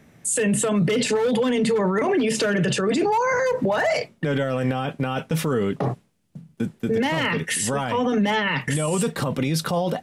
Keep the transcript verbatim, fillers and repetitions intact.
Since some bitch rolled one into a room and you started the Trojan War? What? No, darling, not not the fruit. The, the, the Max. Right. We call them Max. No, the company is called